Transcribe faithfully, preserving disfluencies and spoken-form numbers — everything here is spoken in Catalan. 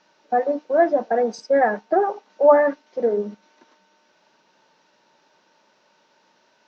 Pel·lícules apareix ser actor o actriu.